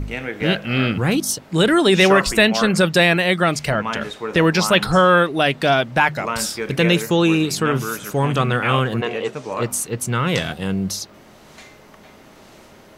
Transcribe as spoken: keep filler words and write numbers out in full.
Again, we've got mm-mm. right. Literally, they were extensions of Diana Agron's character. They were just like her, like uh, backups. But then they fully the sort of formed on their own, and then it, it's it's Naya, and